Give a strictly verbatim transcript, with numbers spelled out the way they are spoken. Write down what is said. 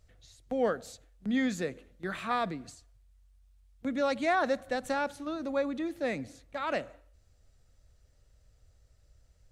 sports, music, your hobbies. We'd be like, yeah, that's, that's absolutely the way we do things. Got it.